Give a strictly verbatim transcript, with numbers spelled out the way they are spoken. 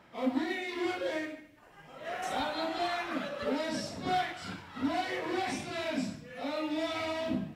agree willing, and then respect great wrestlers and world